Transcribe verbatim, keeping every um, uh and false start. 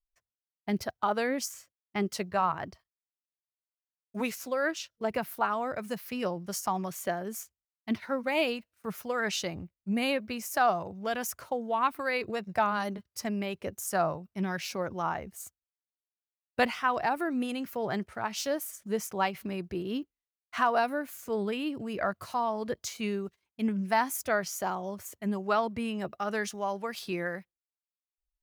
and to others and to God. We flourish like a flower of the field, the psalmist says, and hooray for flourishing. May it be so. Let us cooperate with God to make it so in our short lives. But however meaningful and precious this life may be, however fully we are called to invest ourselves in the well-being of others while we're here,